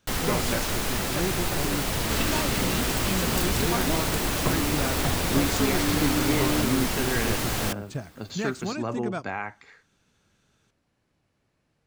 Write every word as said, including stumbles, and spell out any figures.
Consider it a, a surface level back